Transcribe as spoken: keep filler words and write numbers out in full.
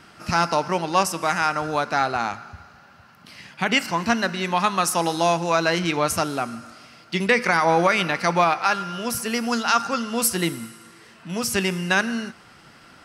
ทาต่อพระองค์อัลลอฮฺซุบฮานะฮูวะตะอาลาหะดีษของท่านนบีมุฮัมมัดศ็อลลัลลอฮุอะลัยฮิวะซัลลัมจึงได้กล่าวเอาไว้นะครับว่าอัลมุสลิมุลอะคุลมุสลิมมุสลิมนั้น